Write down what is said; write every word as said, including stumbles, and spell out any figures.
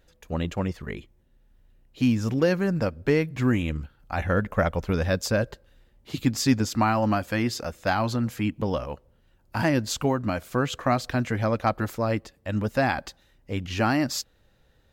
twenty twenty-three. He's living the big dream, I heard crackle through the headset. He could see the smile on my face a thousand feet below. I had scored my first cross-country helicopter flight, and with that, a giant